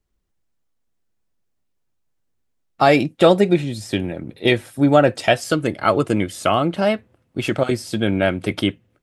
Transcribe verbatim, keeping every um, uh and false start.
I don't think we should use a pseudonym. If we want to test something out with a new song type, we should probably use a pseudonym to keep